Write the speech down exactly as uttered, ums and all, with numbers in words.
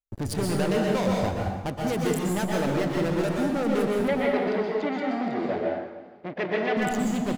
Professione da lei svolta. A chi è destinato l'ambiente lavorativo e le opzioni di posizione di misura. Interveniamo subito